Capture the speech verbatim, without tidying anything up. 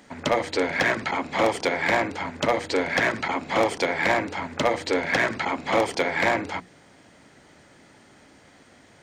puff the hand pump, puff the hand pump, puff the hand pump, puff the hand pump, puff the hand pump, puff the hand pump.